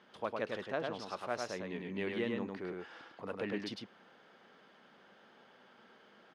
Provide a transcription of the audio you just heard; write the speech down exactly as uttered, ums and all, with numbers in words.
trois quatre étages, on sera face à une, une éolienne donc, euh, qu'on appelle le type